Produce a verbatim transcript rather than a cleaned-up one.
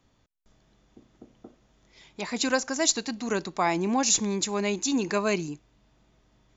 я хочу рассказать что ты дура тупая не можешь мне ничего найти не говори